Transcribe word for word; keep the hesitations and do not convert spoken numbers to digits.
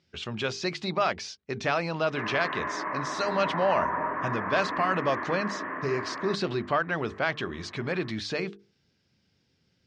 from just sixty bucks, Italian leather jackets, and so much more. And the best part about Quince, they exclusively partner with factories committed to safe,